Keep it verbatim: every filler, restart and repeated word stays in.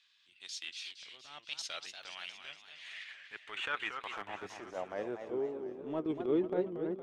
e Recife. Eu vou dar uma pensada então ainda. Depois te aviso qual foi a minha decisão, mas eu tô uma dos dois vai.